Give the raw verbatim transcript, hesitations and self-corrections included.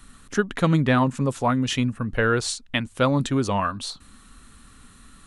tripped coming down from the flying machine from Paris and fell into his arms.